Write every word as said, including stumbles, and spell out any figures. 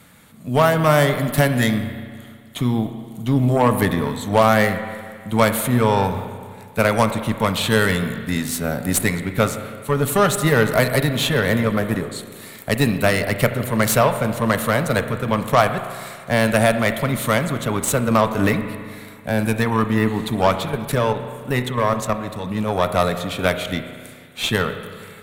Why am I intending to do more videos? Why do I feel that I want to keep on sharing these, uh, these things? Because for the first years, I, I didn't share any of my videos. I didn't. I, I kept them for myself and for my friends, and I put them on private. And I had my twenty friends, which I would send them out the link, and then they would be able to watch it until later on somebody told me, you know what, Alex, you should actually share it.